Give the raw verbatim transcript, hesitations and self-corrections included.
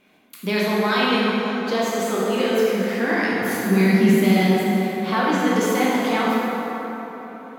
There's a line in Justice Alito's concurrence where he says, how does the dissent account